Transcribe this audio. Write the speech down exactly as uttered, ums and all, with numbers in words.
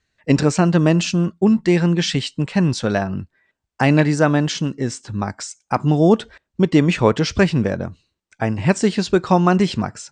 interessante Menschen und deren Geschichten kennenzulernen. Einer dieser Menschen ist Max Appenroth, mit dem ich heute sprechen werde. Ein herzliches Willkommen an dich, Max.